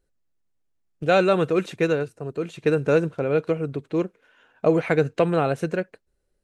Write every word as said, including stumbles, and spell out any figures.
لا لا، ما تقولش كده يا اسطى، ما تقولش كده. انت لازم خلي بالك تروح للدكتور. اول حاجه تطمن على صدرك،